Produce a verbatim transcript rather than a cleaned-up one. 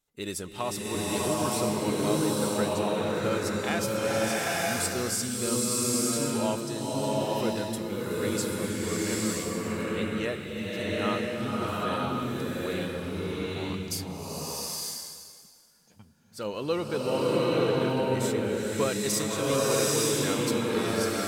It is impossible to get over someone while in the friend zone because, as friends, you still see them too often for them to be erased from your memory, and yet you cannot be with them the way you want. So, a little bit longer definition, but essentially what it boils down to is